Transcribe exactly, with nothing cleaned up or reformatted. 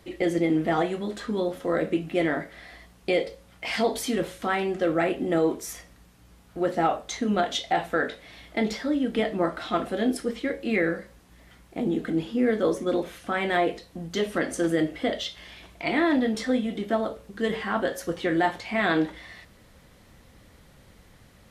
is an invaluable tool for a beginner. It helps you to find the right notes without too much effort until you get more confidence with your ear and you can hear those little finite differences in pitch, and until you develop good habits with your left hand.